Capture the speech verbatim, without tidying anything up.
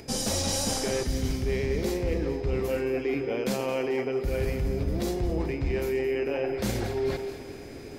കരിന്തേളുകൾ വള്ളികരാളികൾ കരിമൂടിയ വേട